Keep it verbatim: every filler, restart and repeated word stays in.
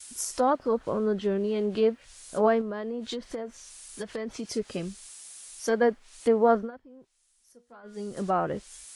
start off on the journey and gave away money just as the fancy took him, so that there was nothing surprising about it.